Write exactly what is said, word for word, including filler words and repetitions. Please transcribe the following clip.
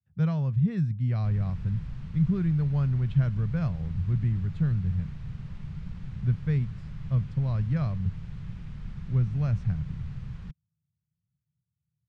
that all of his Giayafen, including the one which had rebelled, would be returned to him. The fate of Tla Yub was less happy.